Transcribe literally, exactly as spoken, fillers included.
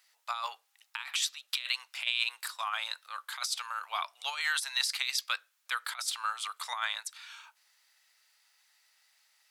about actually getting paying client or customer, well, lawyers in this case, but their customers or clients.